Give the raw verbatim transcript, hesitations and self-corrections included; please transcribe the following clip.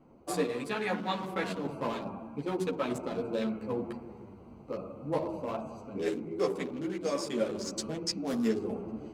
He's only had one professional fight. He's also based out of there in Cork. But what a fight. Yeah, you've got to think, Louis Garcia is twenty-one years old.